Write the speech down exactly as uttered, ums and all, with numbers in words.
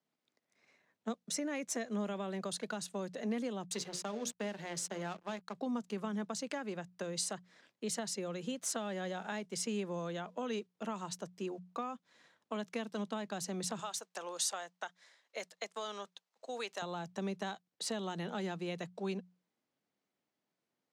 No sinä itse, Noora Vallinkoski, kasvoit nelilapsisessa uusperheessä ja vaikka kummatkin vanhempasi kävivät töissä, isäsi oli hitsaaja ja äiti siivooja, oli rahasta tiukkaa. Olet kertonut aikaisemmissa haastatteluissa, että et, et voinut kuvitella, että mitä sellainen ajanviete kuin